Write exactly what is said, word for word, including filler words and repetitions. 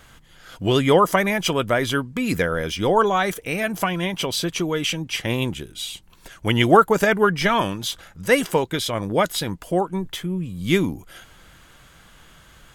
Will your financial advisor be there as your life and financial situation changes? When you work with Edward Jones, they focus on what's important to you.